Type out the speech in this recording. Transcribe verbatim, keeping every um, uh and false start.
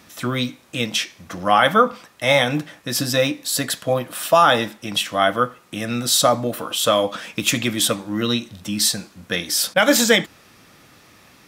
three inch driver, and this is a six point five inch driver in the subwoofer, so it should give you some really decent bass. Now this is a